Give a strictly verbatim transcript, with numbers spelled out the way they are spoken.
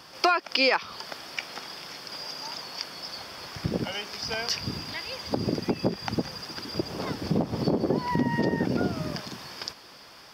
Takia.